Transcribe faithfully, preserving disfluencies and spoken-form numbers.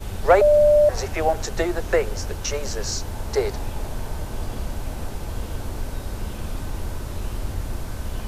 Raise as if you want to do the things that Jesus did.